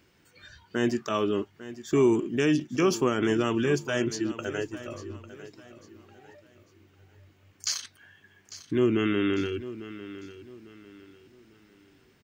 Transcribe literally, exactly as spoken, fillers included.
ninety thousand. So let's just for an example, let's times it by ninety thousand. No, no, no, no, no, no, no, no, no, no.